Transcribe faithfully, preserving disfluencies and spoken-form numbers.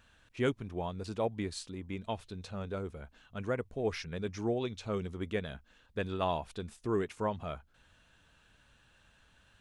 She opened one that had obviously been often turned over, and read a portion in the drawling tone of a beginner, then laughed and threw it from her.